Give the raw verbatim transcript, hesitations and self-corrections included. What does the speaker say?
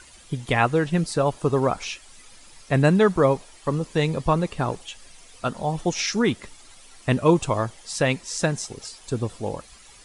he gathered himself for the rush. And then there broke from the thing upon the couch an awful shriek, and Otar sank senseless to the floor.